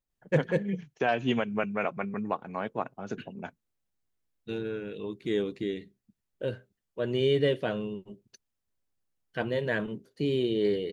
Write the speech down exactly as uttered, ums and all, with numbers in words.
ใช่ที่มันมันมันแบบมันมันหวานน้อยกว่าความรู้สึกผมนะเออโอเคโอเคเออวันนี้ได้ฟังคำแนะนำที่